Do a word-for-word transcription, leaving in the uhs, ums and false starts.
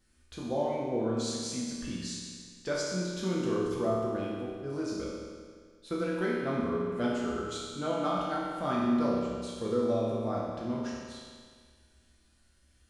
to long wars succeeds a peace, destined to endure throughout the reign of Elizabeth, so that a great number of adventurers know not how to find indulgence for their love of violent emotions.